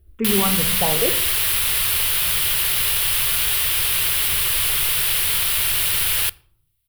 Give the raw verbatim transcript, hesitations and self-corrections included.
Do you understand it?